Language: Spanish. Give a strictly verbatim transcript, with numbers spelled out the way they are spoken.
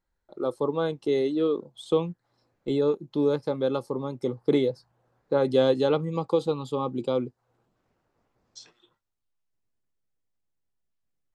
la forma en que ellos son, ellos, tú debes cambiar la forma en que los crías. O sea, ya, ya las mismas cosas no son aplicables.